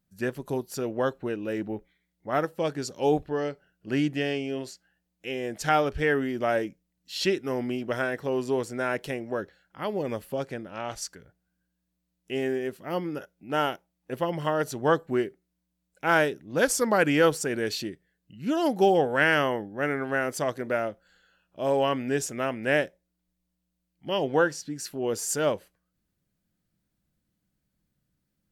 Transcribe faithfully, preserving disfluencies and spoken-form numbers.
difficult to work with label. Why the fuck is Oprah, Lee Daniels, and Tyler Perry like shitting on me behind closed doors and now I can't work? I want a fucking Oscar. And if I'm not, if I'm hard to work with, all right, let somebody else say that shit. You don't go around running around talking about, oh, I'm this and I'm that. My work speaks for itself.